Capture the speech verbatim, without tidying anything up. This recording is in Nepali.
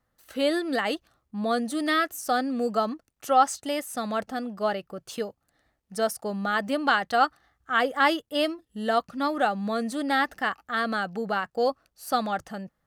फिल्मलाई मञ्जुनाथ सनमुगम ट्रस्टले समर्थन गरेको थियो, जसको माध्यमबाट आइआइएम लखनऊ र मञ्जुनाथका आमाबुबाको समर्थन।